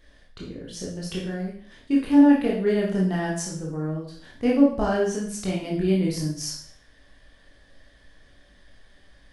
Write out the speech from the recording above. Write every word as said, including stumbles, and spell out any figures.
"Dear," said Mister Gray, "you cannot get rid of the gnats of the world. They will buzz and sting and be a nuisance."